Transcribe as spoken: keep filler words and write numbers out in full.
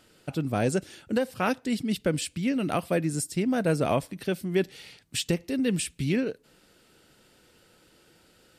Art und Weise. Und da fragte ich mich beim Spielen und auch weil dieses Thema da so aufgegriffen wird, steckt in dem Spiel